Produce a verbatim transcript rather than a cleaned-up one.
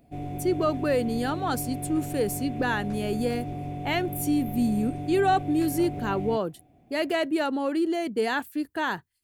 tí gbogbo ènìyàn mọ̀ sí Two-Face gba àmì ẹ̀yẹ M T V Europe Music Award gẹ́gẹ́ bí ọmọ orílẹ̀-èdè Áfíríkà